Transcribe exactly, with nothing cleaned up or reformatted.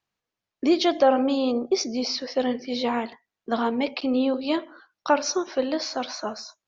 D iǧadarmiyen i s-d-yessutren tijɛal, dɣa mi akken yugi, qersen fell-as s rrṣaṣ.